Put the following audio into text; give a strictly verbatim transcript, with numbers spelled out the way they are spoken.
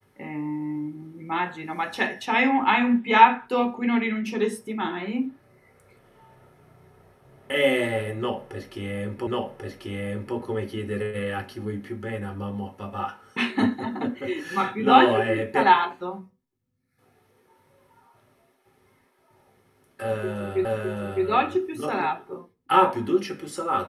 Eh, immagino, ma c'è- c'hai un, hai un piatto a cui non rinunceresti mai? Eh no, perché è un po', no, perché è un po' come chiedere a chi vuoi più bene, a mamma o a papà. Ma più dolce No, o più è per... salato? Più, più- più- più eh, dolce o più no, pi- salato? ah, più dolce o più salato?